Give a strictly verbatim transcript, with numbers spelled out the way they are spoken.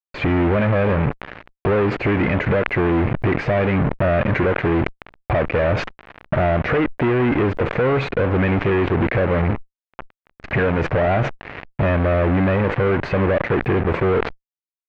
She went ahead and blazed through the introductory, the exciting uh, introductory podcast. Um, trait theory is the first of the many theories we'll be covering here in this class, and uh, you may have heard some about trait theory before. It's